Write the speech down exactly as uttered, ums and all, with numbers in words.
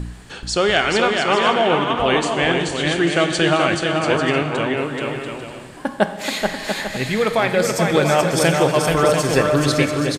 So yeah, I mean, so, I'm, yeah, I'm, I'm all over the place, man. Just, just reach out and say hi. Say hi. Or, you know, don't, don't, don't, don't. And if you want to find us simple enough, the central hub for us is at Bruce